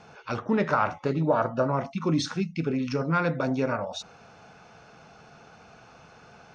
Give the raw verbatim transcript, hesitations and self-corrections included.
Alcune carte riguardano articoli scritti per il giornale Bandiera Rossa.